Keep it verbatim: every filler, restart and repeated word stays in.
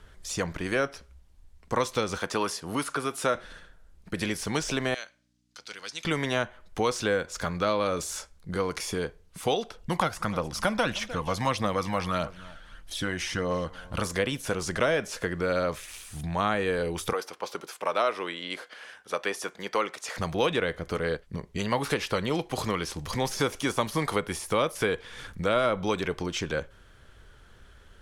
Всем привет! Просто захотелось высказаться, поделиться мыслями, которые возникли у меня после скандала с Galaxy Fold. Ну как скандал? Скандальчика. Возможно, возможно, все еще разгорится, разыграется, когда в мае устройства поступят в продажу, и их затестят не только техноблогеры, которые... Ну, я не могу сказать, что они лопухнулись. Лопухнулся все-таки Samsung в этой ситуации. Да, блогеры получили